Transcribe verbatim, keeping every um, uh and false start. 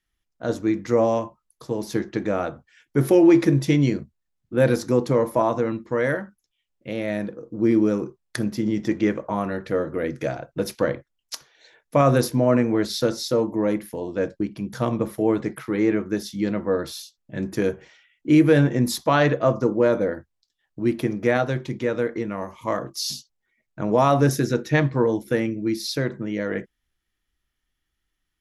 as we draw closer to God. Before we continue, let us go to our Father in prayer, and we will continue to give honor to our great God. Let's pray. Father, this morning we're such so grateful that we can come before the creator of this universe, and to, even in spite of the weather, we can gather together in our hearts. And while this is a temporal thing, we certainly are